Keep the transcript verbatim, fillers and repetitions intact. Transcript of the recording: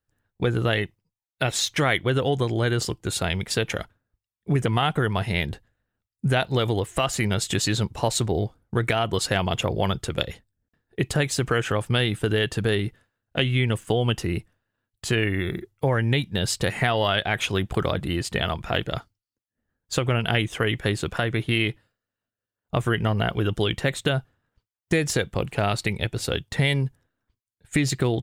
whether they are straight, whether all the letters look the same, et cetera. With a marker in my hand, that level of fussiness just isn't possible, regardless how much I want it to be. It takes the pressure off me for there to be a uniformity to, or a neatness to how I actually put ideas down on paper. So I've got an A three piece of paper here. I've written on that with a blue texter. Dead Set Podcasting, episode ten. Physical